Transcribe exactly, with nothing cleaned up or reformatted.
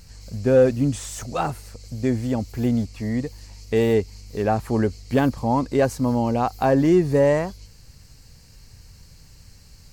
d'une soif de vie en plénitude. Et, et là, il faut le, bien le prendre. Et à ce moment-là, aller vers